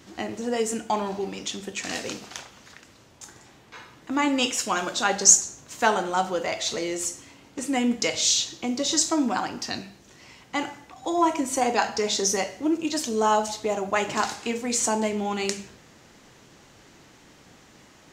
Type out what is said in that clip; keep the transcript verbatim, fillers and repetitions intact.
And there's an honourable mention for Trinity. And my next one, which I just fell in love with actually, is, is named Dish. And Dish is from Wellington. And all I can say about Dish is that wouldn't you just love to be able to wake up every Sunday morning